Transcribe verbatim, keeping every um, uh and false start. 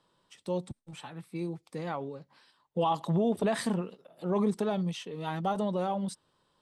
شيطات ومش عارف ايه وبتاع و... وعاقبوه في الاخر. الراجل طلع مش يعني بعد ما ضيعوا